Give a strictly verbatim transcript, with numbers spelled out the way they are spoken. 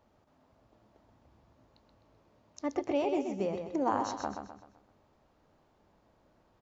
А ты прелесть, Сбер, милашка.